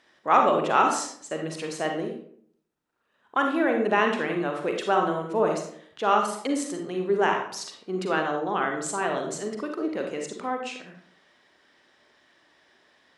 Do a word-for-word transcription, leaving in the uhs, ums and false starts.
"Bravo, Joss," said Mister Sedley. On hearing the bantering of which well-known voice, Joss instantly relapsed into an alarmed silence and quickly took his departure.